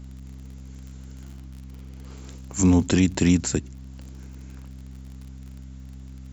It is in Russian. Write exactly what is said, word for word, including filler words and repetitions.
внутри тридцать